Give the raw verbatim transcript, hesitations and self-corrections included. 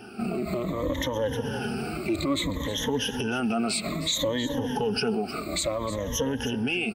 čoveku. I to smo presučili. I dan danas stoji oko čega? Saborna crkva. Mi